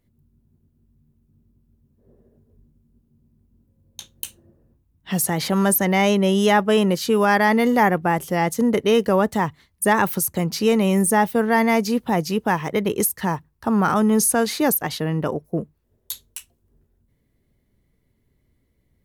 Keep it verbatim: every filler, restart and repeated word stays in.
Hasashen masana yanayi ya bayyana cewa ranar Laraba talatin da ɗaya ga wata za a fuskanci yanayin zafin rana jifa-jifa haɗe da iska kan ma'aunin Celsius ashirin da uku.